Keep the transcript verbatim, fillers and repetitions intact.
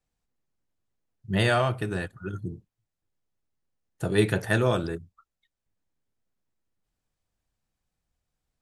ما هي اه كده هي كلها كده. طب ايه، كانت حلوه ولا ايه؟